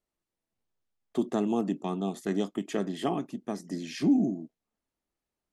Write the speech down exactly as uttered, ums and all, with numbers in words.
totalement dépendant. C'est-à-dire que tu as des gens qui passent des jours